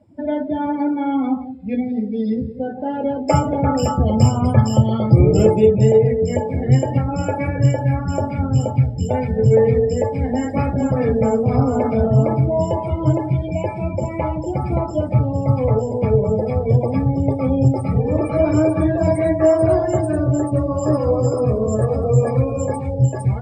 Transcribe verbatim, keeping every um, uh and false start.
जाना गिरवी सतर बदल समाना गुरु विवेक के सागर जाना विवेक के बदल समाना